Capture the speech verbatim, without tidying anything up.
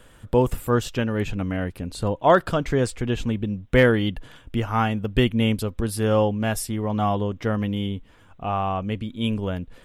both first-generation Americans. So our country has traditionally been buried behind the big names of Brazil, Messi, Ronaldo, Germany, uh, maybe England.